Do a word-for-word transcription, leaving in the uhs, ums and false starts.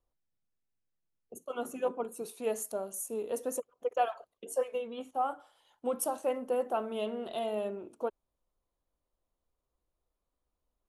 Es conocido por sus fiestas, sí. Especialmente, claro, como yo soy de Ibiza, mucha gente también, eh,